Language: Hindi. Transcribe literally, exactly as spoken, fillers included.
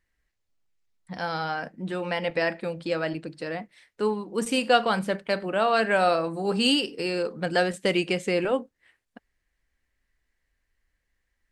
अ, जो मैंने प्यार क्यों किया वाली पिक्चर है। तो उसी का कॉन्सेप्ट है पूरा, और अ, वो ही अ, मतलब इस तरीके से लोग